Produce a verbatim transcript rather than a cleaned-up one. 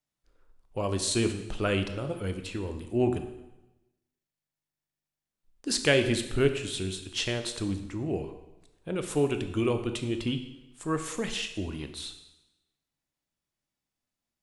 while his servant played another overture on the organ. This gave his purchasers a chance to withdraw and afforded a good opportunity for a fresh audience.